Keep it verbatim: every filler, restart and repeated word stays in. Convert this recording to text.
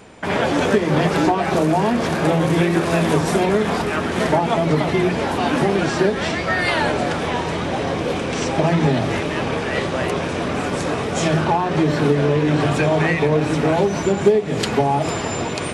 Next spot to launch will be in the center. Spot number twenty-six. Skynet. And obviously, ladies and gentlemen, boys and girls, the biggest spot